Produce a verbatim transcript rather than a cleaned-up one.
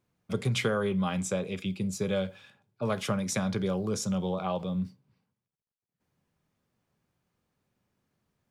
a contrarian mindset if you consider Electronic Sound to be a listenable album.